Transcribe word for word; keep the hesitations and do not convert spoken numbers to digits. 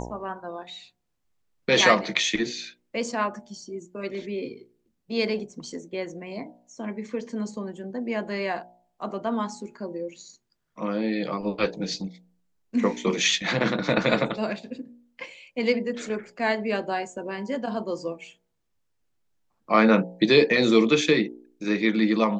falan da var. Beş altı Yani kişiyiz. beş altı kişiyiz, böyle bir bir yere gitmişiz gezmeye. Sonra bir fırtına sonucunda bir adaya adada mahsur kalıyoruz. Ay Allah etmesin. Çok zor iş. Çok zor. Hele bir de tropikal bir adaysa bence daha da zor. Aynen. Bir de en zoru da şey, zehirli yılan